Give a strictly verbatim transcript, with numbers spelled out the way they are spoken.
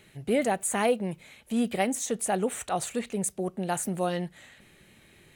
Bilder zeigen, wie Grenzschützer Luft aus Flüchtlingsbooten lassen wollen.